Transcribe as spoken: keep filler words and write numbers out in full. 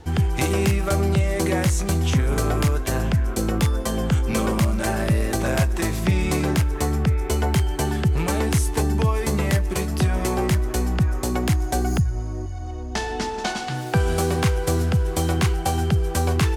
И во мне гаснет чудо, но на этот эфир мы с тобой не придем.